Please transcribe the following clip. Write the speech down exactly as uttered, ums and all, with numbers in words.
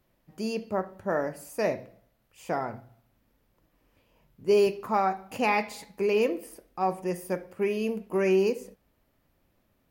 deeper perception. They ca- catch glimpses of the supreme grace